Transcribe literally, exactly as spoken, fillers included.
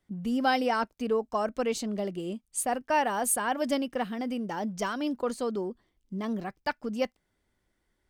ದಿವಾಳಿ ಆಗ್ತಿರೋ ಕಾರ್ಪೊರೇಷನ್‌ಗಳ್ಗೆ ಸರ್ಕಾರ ಸಾರ್ವಜನಿಕ್ರ ಹಣದಿಂದ ಜಾಮೀನ್ ಕೊಡ್ಸೋದು ನಂಗ್ ರಕ್ತ ಕುದಿಯತ್ತೆ.